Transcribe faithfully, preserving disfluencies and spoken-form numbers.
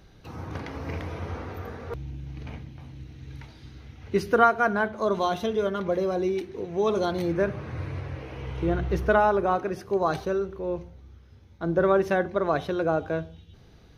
इस तरह का नट और वाशल जो है ना बड़े वाली वो लगानी है इधर, ठीक है ना। इस तरह लगाकर इसको वाशल को अंदर वाली साइड पर वाशल लगाकर